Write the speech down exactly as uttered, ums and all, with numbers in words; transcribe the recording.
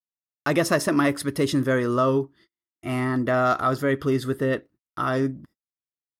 I guess I set my expectations very low, and uh, I was very pleased with it. I